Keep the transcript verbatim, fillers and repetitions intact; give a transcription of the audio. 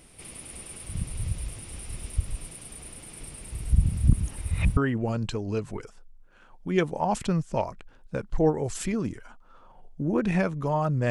One to live with. We have often thought that poor Ophelia would have gone mad